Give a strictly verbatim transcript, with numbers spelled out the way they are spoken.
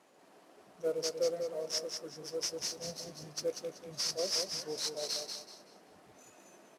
The restaurant also produces its own signature chicken sauce, Bo Sauce.